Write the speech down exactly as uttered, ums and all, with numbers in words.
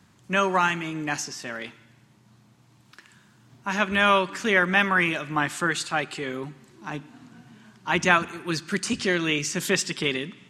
No rhyming necessary. I have no clear memory of my first haiku. I, I doubt it was particularly sophisticated.